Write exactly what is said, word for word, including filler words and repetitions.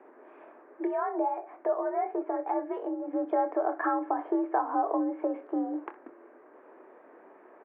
Beyond that, the onus is on every individual to account for his or her own safety.